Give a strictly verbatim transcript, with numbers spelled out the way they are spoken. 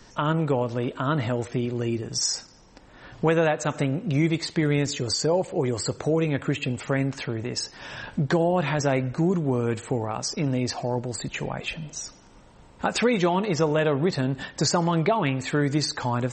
ungodly, unhealthy leaders. Whether that's something you've experienced yourself or you're supporting a Christian friend through this, God has a good word for us in these horrible situations. Uh, three John is a letter written to someone going through this kind of